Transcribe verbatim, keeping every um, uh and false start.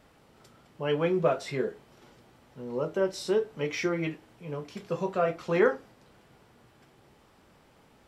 my wing butts here. And let that sit. Make sure you you know keep the hook eye clear.